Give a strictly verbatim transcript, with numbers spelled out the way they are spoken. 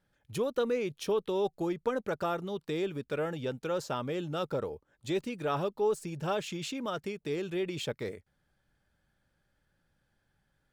જો તમે ઇચ્છો તો, કોઈપણ પ્રકારનું તેલ વિતરણ યંત્ર સામેલ ન કરો, જેથી ગ્રાહકો સીધા શીશીમાંથી તેલ રેડી શકે.